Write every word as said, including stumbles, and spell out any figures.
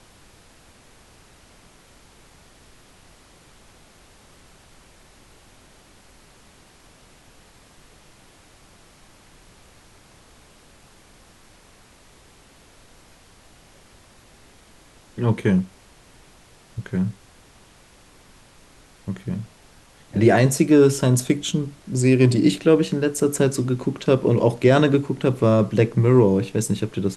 Okay, okay, okay. Ja, die einzige Science-Fiction-Serie, die ich, glaube ich, in letzter Zeit so geguckt habe und auch gerne geguckt habe, war Black Mirror. Ich weiß nicht, ob dir das